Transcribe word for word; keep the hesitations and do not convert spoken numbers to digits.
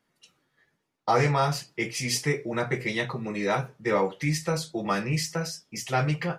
Además existe una pequeña comunidad de bautistas humanistas islámica